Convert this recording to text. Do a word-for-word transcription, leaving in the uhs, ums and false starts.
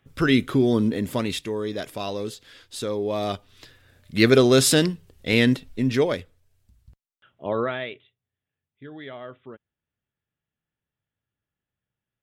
pretty cool and, and funny story that follows. So uh, give it a listen and enjoy. All right. Here we are for